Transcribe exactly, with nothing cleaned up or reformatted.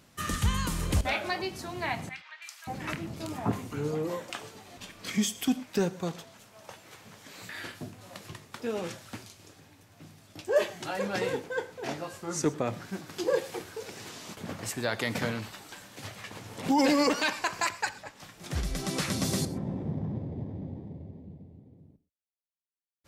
Zeig mal die Zunge. Zeig mal die Zunge. Ja. Bist du deppert? Du. Einmal hin. Einfach fünf. Super. Ich würde auch gern können.